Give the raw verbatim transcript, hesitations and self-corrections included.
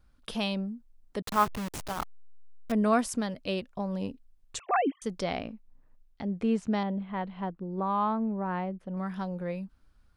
came the talking stopped. For Norsemen ate only twice a day, and these men had had long rides and were hungry.